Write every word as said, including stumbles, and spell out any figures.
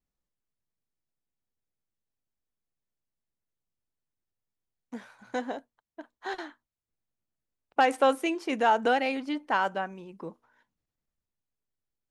Faz todo sentido. Eu adorei o ditado, amigo.